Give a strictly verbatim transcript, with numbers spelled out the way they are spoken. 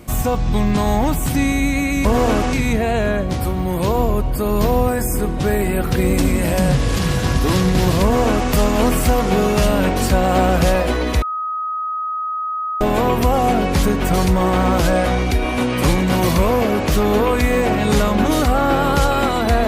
सपनों सी होती है तुम हो तो इस पे यकीन है, तुम हो तो सब अच्छा है, तो वक्त थमा है, तुम हो तो ये लम्हा